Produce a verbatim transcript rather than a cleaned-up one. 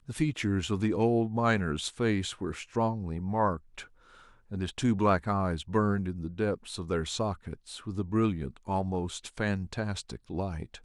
The features of the old miner's face were strongly marked, and his two black eyes burned in the depths of their sockets with a brilliant, almost fantastic light.